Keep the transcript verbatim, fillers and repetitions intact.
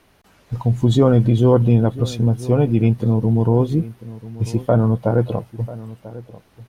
La confusione, il disordine e l'approssimazione diventano rumorosi e si fanno notare troppo.